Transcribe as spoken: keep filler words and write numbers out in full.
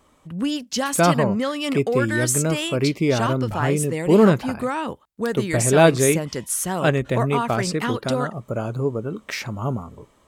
We just hit a million order stage. Shopify is there to help you grow. Whether you're selling scented soap or offering outdoor અપરાધો બદલ ક્ષમા માંગો.